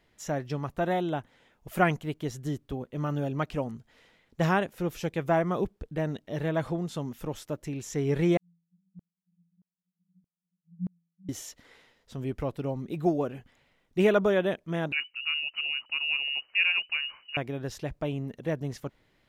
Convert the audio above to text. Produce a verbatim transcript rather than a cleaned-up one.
Sergio Mattarella och Frankrikes dito Emmanuel Macron. Det här för att försöka värma upp den relation som frostat till sig rejält, som vi pratade om igår. Det hela började med vägrade släppa in räddningsfartyg